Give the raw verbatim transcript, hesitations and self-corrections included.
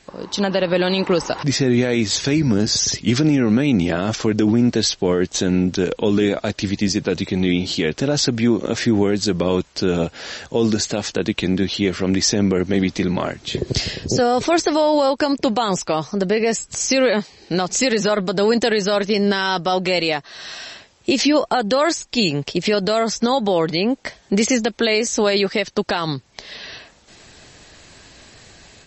cina de Revelion inclusă. This area is famous, even in Romania, for the winter sports and uh, all the activities that you can do in here. Tell us a, few, a few words about uh, all the stuff that you can do here from December maybe till March. So first of all, welcome to Bansko, the biggest ski, not ski resort, but the winter resort in uh, Bulgaria. If you adore skiing, if you adore snowboarding, this is the place where you have to come.